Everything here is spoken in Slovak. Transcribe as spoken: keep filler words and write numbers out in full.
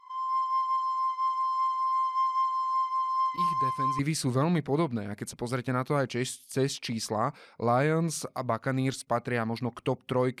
Ich defenzívy sú veľmi podobné a keď sa pozrite na to aj čes, cez čísla, Lions a Buccaneers patria možno k top tri